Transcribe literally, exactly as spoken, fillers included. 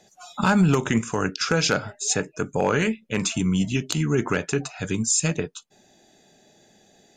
"I'm looking for a treasure," said the boy, and he immediately regretted having said it.